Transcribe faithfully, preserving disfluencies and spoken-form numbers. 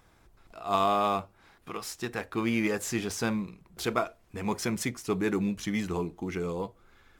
A prostě takový věci, že jsem třeba, nemohl jsem si k sobě domů přivízt holku, že jo.